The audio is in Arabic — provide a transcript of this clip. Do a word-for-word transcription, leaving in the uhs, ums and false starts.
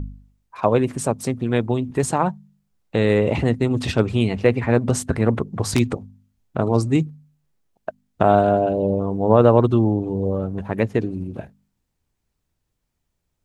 حوالي تسعة وتسعين في المية بوينت تسعة. آه، احنا الاتنين متشابهين، هتلاقي في حاجات بس تغييرات بسيطة. فاهم قصدي؟ فالموضوع ده برضو من الحاجات